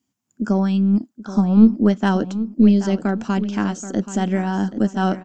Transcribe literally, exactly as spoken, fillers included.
going home without music or podcasts, et cetera, without